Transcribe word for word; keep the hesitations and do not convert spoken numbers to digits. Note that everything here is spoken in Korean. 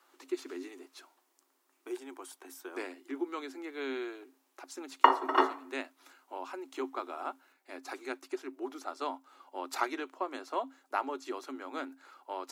티켓이 매진이 됐죠. 매진이 벌써 됐어요? 네, 일곱 명의 승객을 탑승을 시킬 수 있는 시험인데 어, 한 기업가가 예, 자기가 티켓을 모두 사서 어, 자기를 포함해서 나머지 여섯 명은 어,